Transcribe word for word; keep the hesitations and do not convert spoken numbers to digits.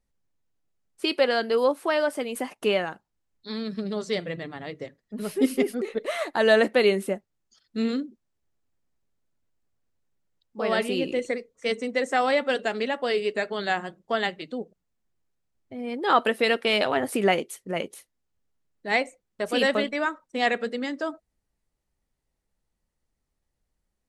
Sí, pero donde hubo fuego, cenizas quedan. Mm, no siempre, mi hermana, ¿viste? No siempre. Habló de la experiencia. Mm. O Bueno, alguien que sí. esté, cer- que esté interesado a ella, pero también la puede quitar con la, con la actitud. Eh, no, prefiero que, bueno, sí, la ex, la ex. ¿La ex? ¿Se fue Sí, de por, definitiva? ¿Sin arrepentimiento?